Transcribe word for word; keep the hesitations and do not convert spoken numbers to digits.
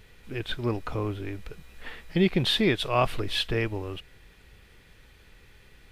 it's a little cozy, but and you can see it's awfully stable. Those